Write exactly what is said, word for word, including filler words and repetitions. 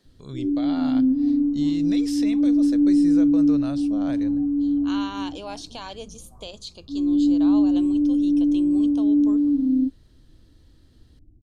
limpar, e nem sempre você precisa abandonar a sua área, né? Ah, eu acho que a área de estética aqui no geral, ela é muito rica, tem muita oportunidade.